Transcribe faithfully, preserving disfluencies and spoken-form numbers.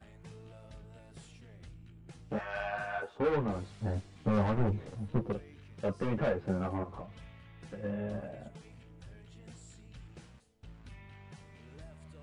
えー、そうなんですね。うん、初めてちょっとやってみたいですね、なかなか。えー